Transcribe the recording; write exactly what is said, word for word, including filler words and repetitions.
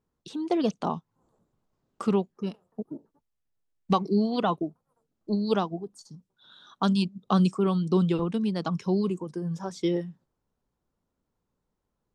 힘들겠다. 그렇게 어 막 우울하고, 우울하고 그치? 아니 아니 그럼 넌 여름이네 난 겨울이거든 사실.